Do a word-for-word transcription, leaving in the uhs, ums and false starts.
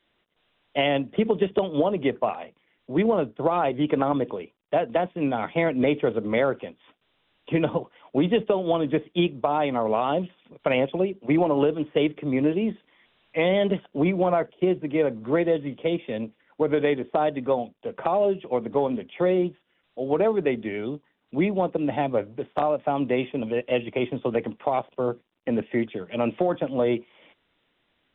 And people just don't want to get by. We want to thrive economically. That That's in our inherent nature as Americans. You know, we just don't want to just eke by in our lives financially. We want to live in safe communities, and we want our kids to get a great education, whether they decide to go to college or to go into trades or whatever they do. We want them to have a, a solid foundation of education so they can prosper in the future. And unfortunately,